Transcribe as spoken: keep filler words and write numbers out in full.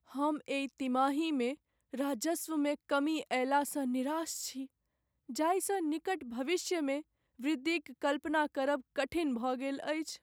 हम एहि तिमाहीमे राजस्वमे कमी अयलासँ निराश छी जाहिसँ निकट भविष्यमे वृद्धिक कल्पना करब कठिन भऽ गेल अछि।